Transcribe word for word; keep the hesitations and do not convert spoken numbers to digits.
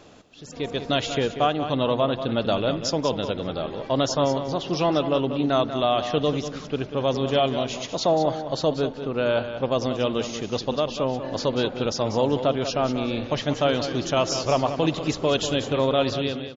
Wszystkie piętnaście pań uhonorowanych tym medalem są godne tego medalu. One są zasłużone dla Lublina, dla środowisk, w których prowadzą działalność. To są osoby, które prowadzą działalność gospodarczą, osoby, które są wolontariuszami, poświęcają swój czas w ramach polityki społecznej, którą realizujemy.